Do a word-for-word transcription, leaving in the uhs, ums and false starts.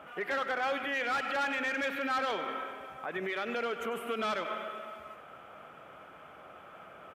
ఇక్కడ ఒక రాజీ రాజ్యాన్ని నిర్మిస్తున్నారు, అది మీరందరూ చూస్తున్నారు.